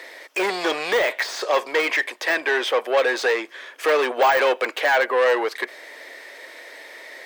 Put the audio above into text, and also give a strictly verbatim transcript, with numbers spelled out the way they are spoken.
in the mix of major contenders of what is a fairly wide open category with